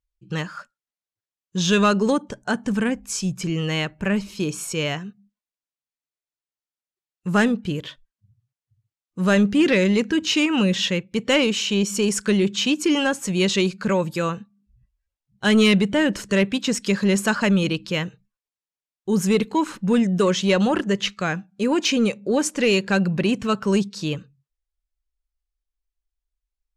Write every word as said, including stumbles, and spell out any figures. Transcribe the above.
Живоглот – отвратительная профессия. Вампир. Вампиры – летучие мыши, питающиеся исключительно свежей кровью. Они обитают в тропических лесах Америки. У зверьков бульдожья мордочка и очень острые, как бритва, клыки.